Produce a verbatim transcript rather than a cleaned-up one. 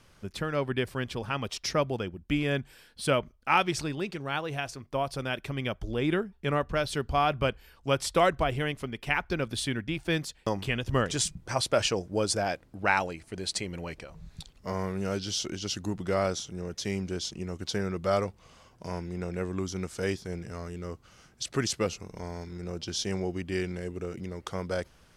the turnover differential, how much trouble they would be in. So obviously Lincoln Riley has some thoughts on that coming up later in our presser pod, but let's start by hearing from the captain of the Sooner defense, um, Kenneth Murray. Just how special was that rally for this team in Waco? Um, you know, it's just it's just a group of guys, you know, a team just, you know, continuing to battle, um, you know, never losing the faith, and, uh, you know, it's pretty special, um, you know, just seeing what we did and able to, you know, come back.